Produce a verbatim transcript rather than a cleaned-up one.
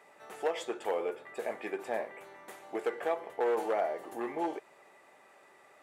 Flush the toilet to empty the tank. With a cup or a rag, remove